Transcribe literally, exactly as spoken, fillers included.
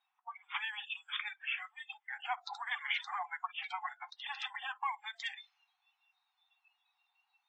будет заявителем следующего митинга, я уверен, что главный причина в этом. Если бы я был на месте